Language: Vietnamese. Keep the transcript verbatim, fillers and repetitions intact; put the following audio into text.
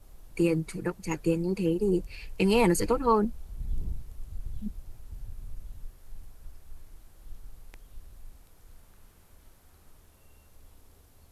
tiền, chủ động trả tiền như thế thì em nghĩ là nó sẽ tốt hơn.